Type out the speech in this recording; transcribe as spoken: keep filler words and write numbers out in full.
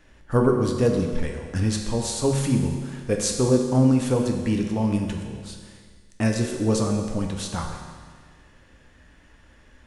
Herbert was deadly pale, and his pulse so feeble that Spilett only felt it beat at long intervals, as if it was on the point of stopping.